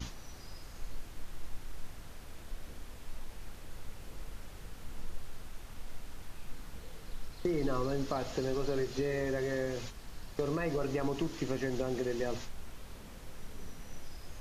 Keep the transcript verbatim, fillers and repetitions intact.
Sì, no, ma infatti è una cosa leggera che, che ormai guardiamo tutti facendo anche delle altre